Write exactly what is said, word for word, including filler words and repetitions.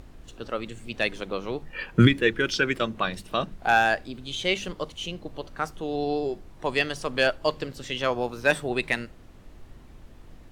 Piotrowicz, witaj Grzegorzu. Witaj Piotrze, witam Państwa. E, I w dzisiejszym odcinku podcastu powiemy sobie o tym, co się działo w zeszły weekend.